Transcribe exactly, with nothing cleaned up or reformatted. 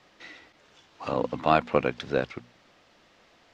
Well, a byproduct of that would